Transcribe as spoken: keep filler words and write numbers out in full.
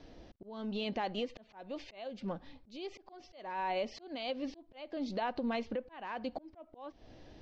O ambientalista Fábio Feldman disse considerar Aécio Neves o pré-candidato mais preparado e com propostas